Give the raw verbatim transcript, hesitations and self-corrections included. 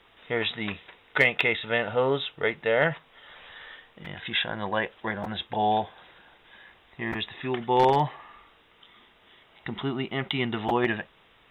Here's the crankcase vent hose right there. And if you shine the light right on this bowl, here's the fuel bowl, completely empty and devoid of